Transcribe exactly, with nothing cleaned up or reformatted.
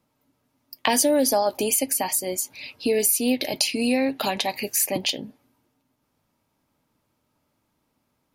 As a result of these successes, he received a two-year contract extension.